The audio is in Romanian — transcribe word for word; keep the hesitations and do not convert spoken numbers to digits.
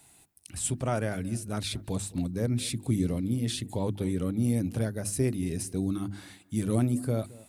suprarealist, dar și postmodern, și cu ironie și cu autoironie. Întreaga serie este una ironică,